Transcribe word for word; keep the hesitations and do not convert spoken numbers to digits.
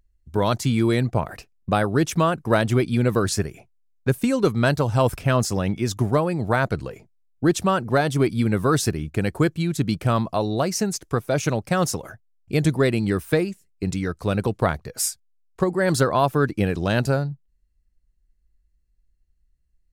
Brought to you in part by Richmont Graduate University. The field of mental health counseling is growing rapidly. Richmont Graduate University can equip you to become a licensed professional counselor, integrating your faith into your clinical practice. Programs are offered in Atlanta,